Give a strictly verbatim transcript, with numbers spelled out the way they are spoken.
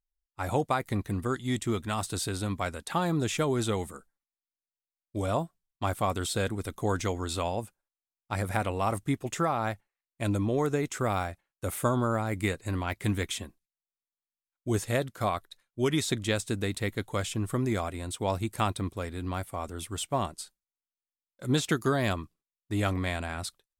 I hope I can convert you to agnosticism by the time the show is over." "Well," my father said with a cordial resolve, "I have had a lot of people try, and the more they try, the firmer I get in my conviction." With head cocked, Woody suggested they take a question from the audience while he contemplated my father's response. "Mister Graham," the young man asked,